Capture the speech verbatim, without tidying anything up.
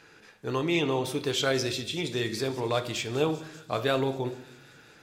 În o mie nouă sute șaizeci și cinci, de exemplu, la Chișinău, avea loc un